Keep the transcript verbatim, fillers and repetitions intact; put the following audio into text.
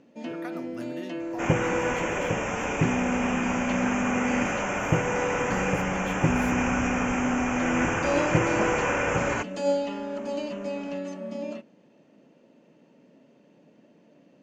they're kind of limited by